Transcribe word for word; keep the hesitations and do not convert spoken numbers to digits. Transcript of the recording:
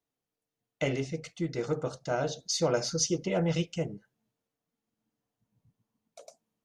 Elle effectue des reportages sur la société américaine.